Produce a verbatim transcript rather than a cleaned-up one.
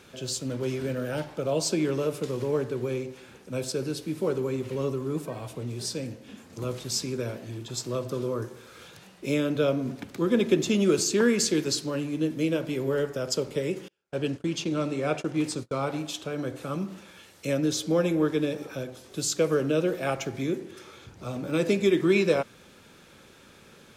just in the way you interact, but also your love for the Lord, the way, and I've said this before, the way you blow the roof off when you sing. I love to see that. You just love the Lord. And um, we're going to continue a series here this morning. You may not be aware of, that's okay. I've been preaching on the attributes of God each time I come. And this morning we're going to uh, discover another attribute. Um, and I think you'd agree that